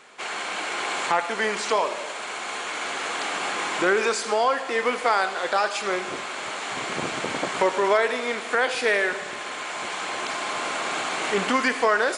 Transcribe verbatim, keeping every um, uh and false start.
had to be installed. There is a small table fan attachment for providing in fresh air into the furnace.